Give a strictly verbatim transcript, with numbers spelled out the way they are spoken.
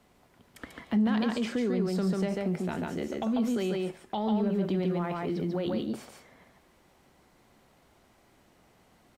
And that, and that is, is true in, in some circumstances. circumstances. Obviously, if all you ever do in life is wait,